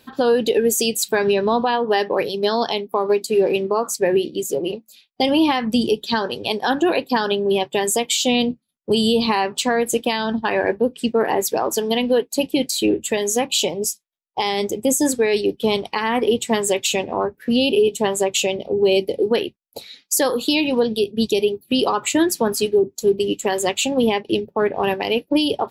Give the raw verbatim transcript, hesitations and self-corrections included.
Upload receipts from your mobile, web, or email and forward to your inbox very easily. Then we have the accounting, and under accounting we have transaction, we have charts account, hire a bookkeeper as well. So I'm going to go take you to transactions, and this is where you can add a transaction or create a transaction with Wave. So here you will get, be getting three options. Once you go to the transaction, we have import automatically,